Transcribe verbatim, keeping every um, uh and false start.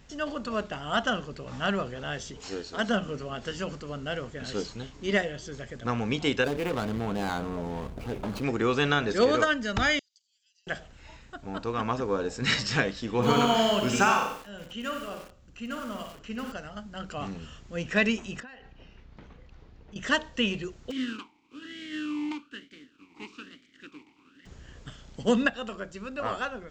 私の言葉ってあなたの言葉になるわけないし、あなたの言葉は私の言葉になるわけないし、そうですね、イライラするだけだ。まあもう見ていただければね、もうね、あの一目瞭然なんですけど。冗談じゃないもう戸川雅子はですね、じゃあ日頃のうさ、うん、昨日が昨日の昨日かな、なんか、うん、もう怒り怒り怒っている女かとか自分でも分からなくなる。